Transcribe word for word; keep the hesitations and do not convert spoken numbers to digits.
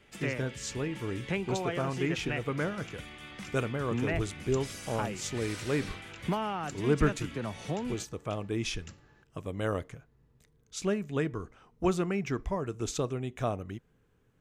is that slavery was the foundation of America, that America was built on slave labor. Liberty was the foundation of America. Slave labor was a major part of the Southern economy.